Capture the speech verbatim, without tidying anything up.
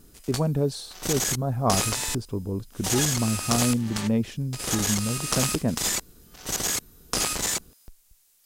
It went as straight to my heart as a pistol bullet could do, my high indignation proving no defense against it.